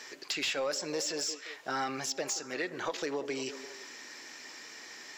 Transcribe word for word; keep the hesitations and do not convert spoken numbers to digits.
to show us, and this is um, has been submitted, and hopefully will be